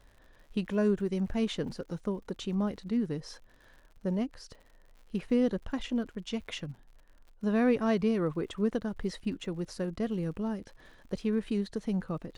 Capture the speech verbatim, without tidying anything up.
He glowed with impatience at the thought that she might do this. The next, he feared a passionate rejection, the very idea of which withered up his future with so deadly a blight that he refused to think of it.